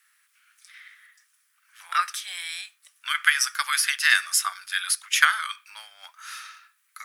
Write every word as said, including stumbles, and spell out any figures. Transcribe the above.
Вот. Окей. Ну и по языковой среде я на самом деле скучаю, но